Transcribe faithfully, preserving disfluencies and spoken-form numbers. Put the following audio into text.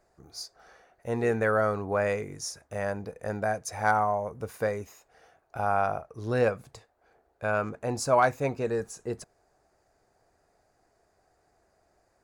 and in their own ways, and and that's how the faith uh, lived. Um, and so I think it, it's it's